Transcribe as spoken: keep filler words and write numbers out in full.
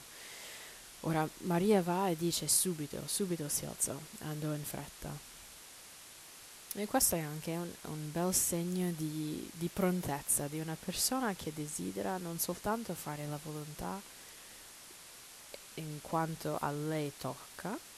Ora Maria va e dice subito, subito si alzò, andò in fretta. E questo è anche un, un bel segno di, di prontezza, di una persona che desidera non soltanto fare la volontà in quanto a lei tocca,